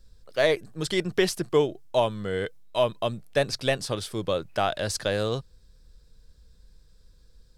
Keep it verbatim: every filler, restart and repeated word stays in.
re- måske den bedste bog om, øh, om, om dansk landsholdsfodbold, der er skrevet.